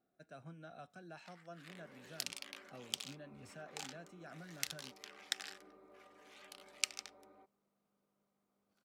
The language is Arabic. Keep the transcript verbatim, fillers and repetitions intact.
أتهن أقل حظا من الرجال أو من النساء اللاتي يعملن خارج